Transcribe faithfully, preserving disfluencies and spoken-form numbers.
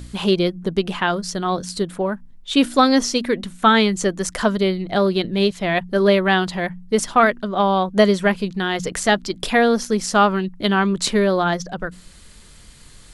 hated the big house and all it stood for. She flung a secret defiance at this coveted and elegant Mayfair that lay around her, this heart of all that is recognized, accepted, carelessly sovereign in our materialized upper.